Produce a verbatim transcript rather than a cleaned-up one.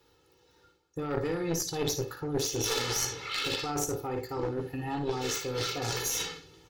There are various types of color systems that classify color and analyze their effects.